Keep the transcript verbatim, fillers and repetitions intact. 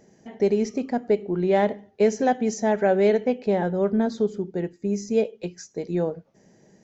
característica peculiar es la pizarra verde que adorna su superficie exterior.